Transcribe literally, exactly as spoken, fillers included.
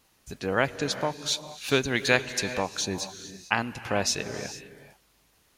the director's box, further executive boxes, and the press area.